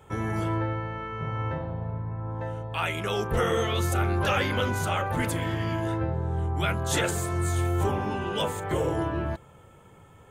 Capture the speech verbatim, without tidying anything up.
I know pearls and diamonds are pretty, and chests full of gold.